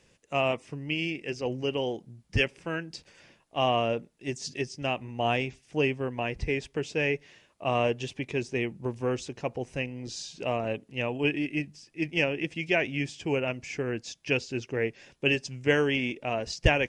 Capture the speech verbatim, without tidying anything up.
uh, for me, is a little different. Uh, it's it's not my flavor, my taste per se. Uh, just because they reverse a couple things, uh, you know, it, it's it, you know, if you got used to it, I'm sure it's just as great. But it's very uh, Static